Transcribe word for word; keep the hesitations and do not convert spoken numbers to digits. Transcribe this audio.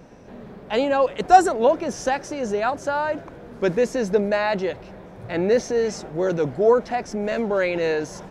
And you know, it doesn't look as sexy as the outside, but this is the magic. And this is where the Gore-Tex membrane is